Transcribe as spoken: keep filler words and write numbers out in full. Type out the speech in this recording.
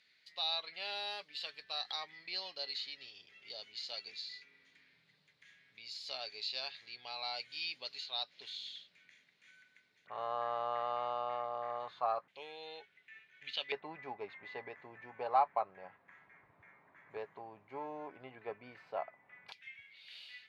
Starnya bisa kita ambil dari sini. Ya bisa guys. Bisa guys ya. lima lagi berarti seratus. uh, Satu. Bisa B tujuh guys. Bisa B tujuh, B delapan ya. B tujuh ini juga bisa.